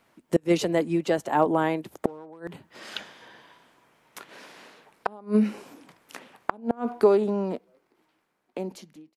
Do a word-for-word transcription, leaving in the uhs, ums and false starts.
the vision that you just outlined forward? Um, I'm not going into detail.